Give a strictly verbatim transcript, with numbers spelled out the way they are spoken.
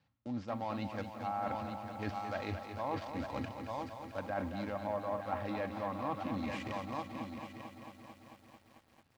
اون زمانی که فرد حس و احساس میکنه و درگیر حالات و هیجاناتی میشه